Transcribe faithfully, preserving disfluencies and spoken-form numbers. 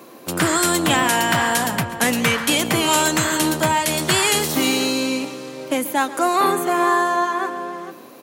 ça comme ça.